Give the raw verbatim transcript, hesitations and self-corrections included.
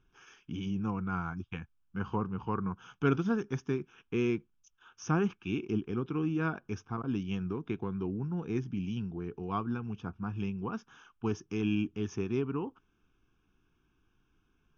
Y no, nada, dije, mejor, mejor no. Pero entonces, este, eh, ¿sabes qué? El, el otro día estaba leyendo que cuando uno es bilingüe o habla muchas más lenguas, pues el, el cerebro